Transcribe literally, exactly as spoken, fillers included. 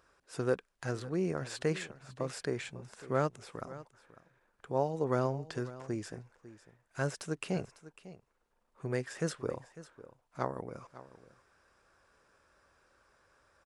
so that as we are stationed above stations throughout this realm, to all the realm 'tis pleasing, as to the King, who makes his will our will.